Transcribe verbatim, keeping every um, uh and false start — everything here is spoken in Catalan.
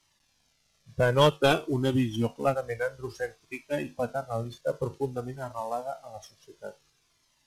Denota una visió clarament androcèntrica i paternalista profundament arrelada a la societat.